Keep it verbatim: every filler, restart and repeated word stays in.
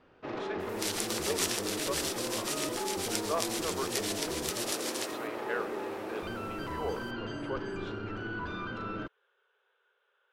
Stop number eight, Saint Aaron in New York of the twentieth century.